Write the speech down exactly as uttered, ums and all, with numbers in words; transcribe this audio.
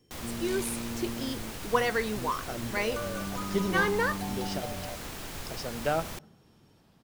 excuse to eat whatever you want, right? Now I'm not.